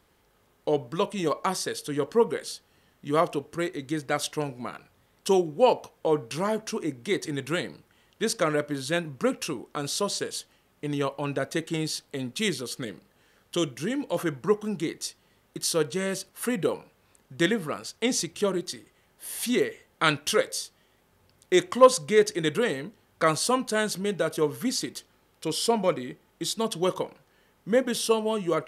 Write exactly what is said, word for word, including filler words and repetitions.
or blocking your access to your progress, you have to pray against that strong man. To walk or drive through a gate in a dream, this can represent breakthrough and success in your undertakings in Jesus' name. To dream of a broken gate, it suggests freedom, deliverance, insecurity, fear, and threat. A closed gate in a dream can sometimes mean that your visit to somebody is not welcome. Maybe someone you are